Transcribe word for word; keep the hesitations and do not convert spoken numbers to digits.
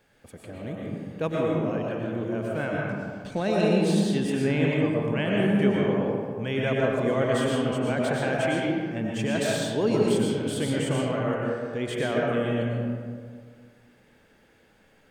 Suffolk County, W I W F M. Plains is the name of a brand new duo made up of the artists known as Waxahachie and Jess Williamson, a singer-songwriter based out in